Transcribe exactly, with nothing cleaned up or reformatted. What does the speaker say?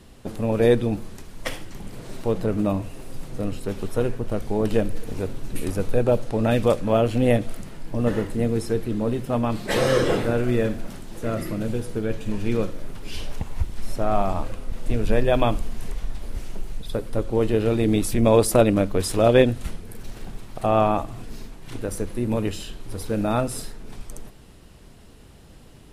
U prvom redu potrebno, za ono što je to crkvu također, i za teba ponajvažnije, ono da ti njegovim svetim molitvama daruje carstvo nebesko i večni život. Sa tim željama također želim i svima ostalima koji slave, a da se ti moliš za sve nas,